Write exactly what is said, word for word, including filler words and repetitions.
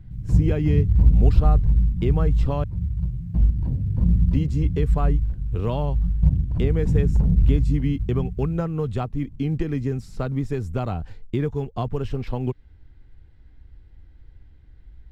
CIA, Mossad, MI ছয়, DGFI, র, MSS, KGB এবং অন্যান্য জাতির ইন্টেলিজেন্স সার্ভিসেস দ্বারা এরকম অপারেশন সংগঠিত